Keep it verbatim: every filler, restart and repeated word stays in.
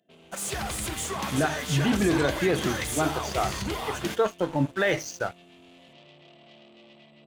La bibliografia sui cinquanta salmi è piuttosto complessa